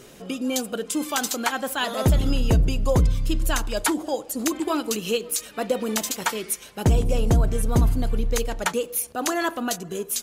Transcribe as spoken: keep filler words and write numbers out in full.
Big nails, but the true fans from the other side. They're telling me you're a big goat. Keep it up, you're too hot. Who do want to hate? But then when I take a set, but guy guy nowadays, mama funa kunipeleka pa date. But when I up on my debate,